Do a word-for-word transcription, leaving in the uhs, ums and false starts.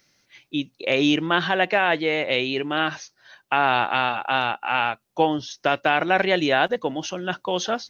y, e ir más a la calle, e ir más a, a, a, a constatar la realidad de cómo son las cosas